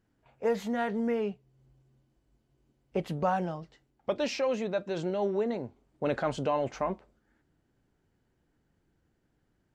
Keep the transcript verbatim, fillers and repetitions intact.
It's not me. It's Donald. But this shows you that there's no winning when it comes to Donald Trump.